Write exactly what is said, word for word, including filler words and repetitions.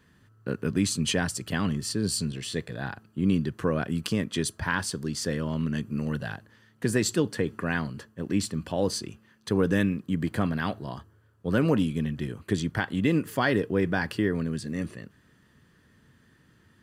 at least in Shasta County, the citizens are sick of that. You need to pro. You can't just passively say, "Oh, I'm going to ignore that," because they still take ground, at least in policy, to where then you become an outlaw. Well, then what are you going to do? Because you you didn't fight it way back here when it was an infant.